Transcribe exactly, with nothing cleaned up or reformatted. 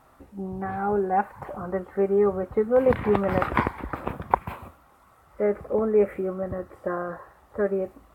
now left on this video, which is only a few minutes. It's only a few minutes, uh, thirty-eight